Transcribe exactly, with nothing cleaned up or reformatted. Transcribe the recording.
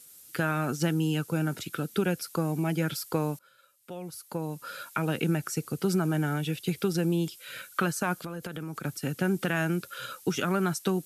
zemí, jako je například Turecko, Maďarsko, Polsko, ale i Mexiko. To znamená, že v těchto zemích klesá kvalita demokracie. Ten trend už ale nastoupil